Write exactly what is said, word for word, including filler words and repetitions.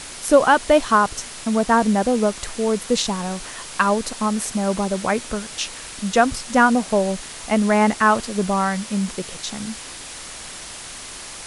So up they hopped, and without another look towards the shadow, out on the snow by the white birch, jumped down the hole, and ran out of the barn into the kitchen.